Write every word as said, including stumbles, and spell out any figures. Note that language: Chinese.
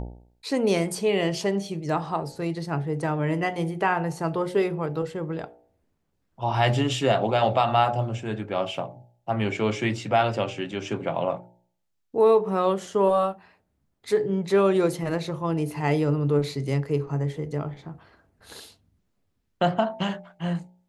是年轻人身体比较好，所以一直想睡觉吧。人家年纪大了，想多睡一会儿都睡不了。哦，还真是哎，我感觉我爸妈他们睡的就比较少，他们有时候睡七八个小时就睡不着了。我有朋友说，只你只有有钱的时候，你才有那么多时间可以花在睡觉上。